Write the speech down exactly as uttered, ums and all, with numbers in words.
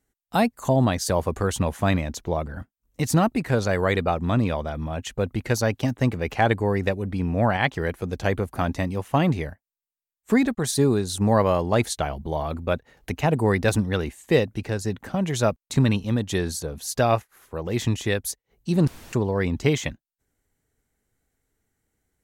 I call myself a personal finance blogger. It's not because I write about money all that much, but because I can't think of a category that would be more accurate for the type of content you'll find here. Free to Pursue is more of a lifestyle blog, but the category doesn't really fit because it conjures up too many images of stuff, relationships, even sexual orientation.